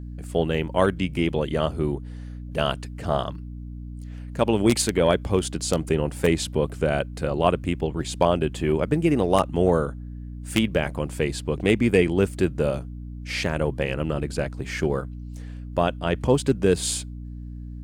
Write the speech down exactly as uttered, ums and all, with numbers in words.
My full name, r d gable at yahoo dot com. A couple of weeks ago, I posted something on Facebook that a lot of people responded to. I've been getting a lot more feedback on Facebook. Maybe they lifted the shadow ban. I'm not exactly sure. But I posted this